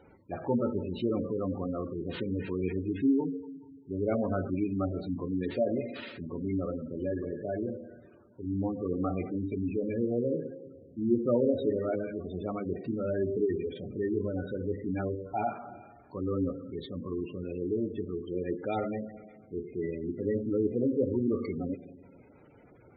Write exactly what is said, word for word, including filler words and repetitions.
Las compras que se hicieron fueron con la autorización del Poder Ejecutivo. Logramos adquirir más de cinco mil hectáreas, cinco mil noventa y algo hectáreas, con un monto de más de quince millones de dólares, y esto ahora se va a dar lo que se llama el destino de predio. Esos predios van a ser destinados a colonos que son productores de leche, productores de carne, este, diferentes, los diferentes rubros que manejan.